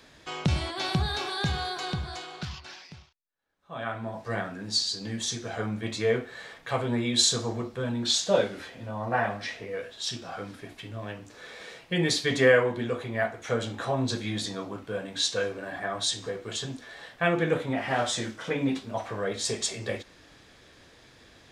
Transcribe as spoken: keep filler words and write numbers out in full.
Hi, I'm Mark Brown and this is a new Super Home video covering the use of a wood-burning stove in our lounge here at Super Home fifty-nine. In this video we'll be looking at the pros and cons of using a wood-burning stove in a house in Great Britain, and we'll be looking at how to clean it and operate it in day.